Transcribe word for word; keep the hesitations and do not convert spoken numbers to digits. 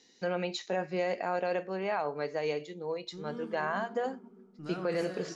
normalmente para ver a aurora boreal, mas aí é de noite, Uhum. madrugada, fico Não, olhando para o